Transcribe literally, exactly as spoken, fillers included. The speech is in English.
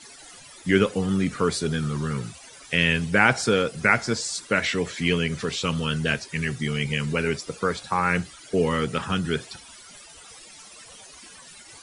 You're the only person in the room. And that's a that's a special feeling for someone that's interviewing him, whether it's the first time or the hundredth time.